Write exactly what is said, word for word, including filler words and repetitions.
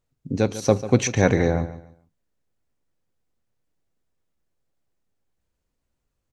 जब सब कुछ ठहर गया।